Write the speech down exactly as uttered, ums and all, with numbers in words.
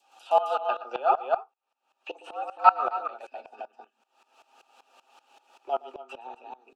Sonra takılıyor. Pixel'ı kalmıyor zaten. Bitti hadi hadi.